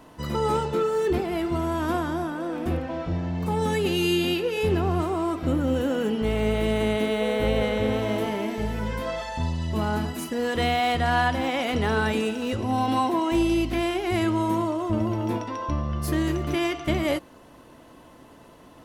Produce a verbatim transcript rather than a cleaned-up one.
忘れられない思い出を捨てて